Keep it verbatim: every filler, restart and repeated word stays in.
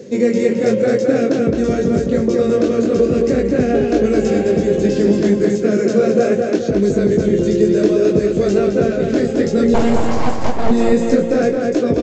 Никаких контрактов, не важно с кем было, но важно было как-то. Мы росли на фиртике в убитых старых ладах. Мы сами фиртики для молодых фанатов. Листик нам не есть, не есть оставь.